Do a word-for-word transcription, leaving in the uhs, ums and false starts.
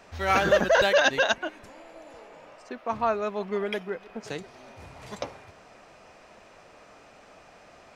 For high level technique. Super high level gorilla grip pussy.